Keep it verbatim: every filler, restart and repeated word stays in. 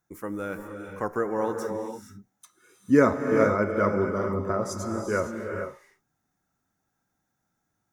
from the corporate world? Yeah, yeah, I've dabbled with that in the past. Yeah, yeah.